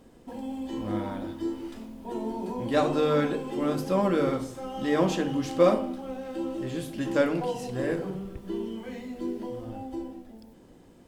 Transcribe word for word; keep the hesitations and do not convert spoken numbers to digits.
Voilà. On garde pour l'instant le, les hanches, elles ne bougent pas. Et juste les talons qui se lèvent.